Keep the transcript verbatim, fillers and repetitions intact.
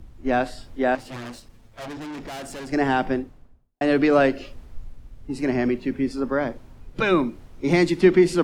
Yes, yes, yes. Everything that God said is going to happen. And it would be like, he's going to hand me two pieces of bread. Boom. He hands you two pieces of